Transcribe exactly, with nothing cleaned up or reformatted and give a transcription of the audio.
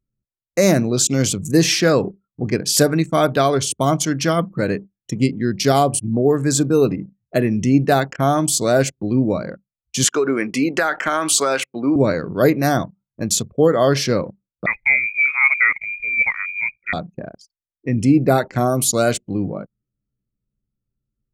And listeners of this show will get a seventy-five dollars sponsored job credit to get your jobs more visibility at Indeed.com slash Blue Wire. Just go to Indeed.com slash Blue Wire right now and support our show. Podcast. Indeed.com slash Blue Wire.